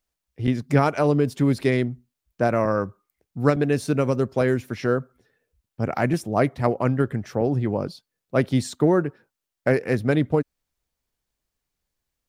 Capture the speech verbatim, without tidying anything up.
He's got elements to his game that are reminiscent of other players for sure. But I just liked how under control he was. Like he scored as many points